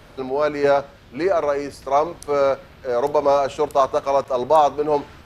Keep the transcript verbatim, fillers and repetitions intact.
الموالية للرئيس ترامب. ربما الشرطة اعتقلت البعض منهم